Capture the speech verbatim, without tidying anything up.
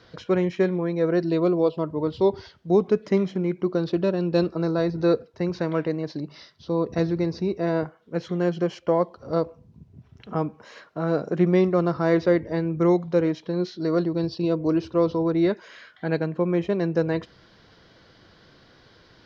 exponential moving average level was not broken. So both the things you need to consider and then analyze the things simultaneously. So as you can see, uh, as soon as the stock uh, um, uh, remained on a higher side and broke the resistance level, you can see a bullish cross over here and a confirmation, and the next